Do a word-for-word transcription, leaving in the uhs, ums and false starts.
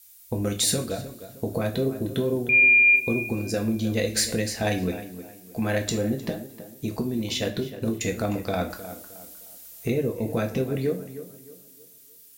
omuri Kisoga okwata oruguuto oru orukugumizamu Jinja Express Highway kumara kilomita ikumi n'ishatu n'obucweka mukaaga. Rero okwate buryo